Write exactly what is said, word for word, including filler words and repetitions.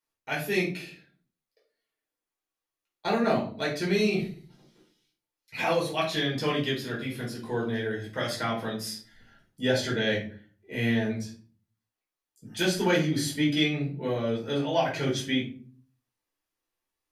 I think I don't know. Like to me, I was watching Tony Gibson, our defensive coordinator, his press conference yesterday, and just the way he was speaking was, was a lot of coach speak.